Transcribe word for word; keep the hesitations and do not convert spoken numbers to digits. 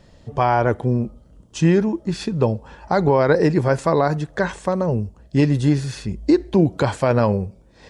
Para com Tiro e Sidom. Agora ele vai falar de Cafarnaum. E ele diz assim: e tu, Cafarnaum,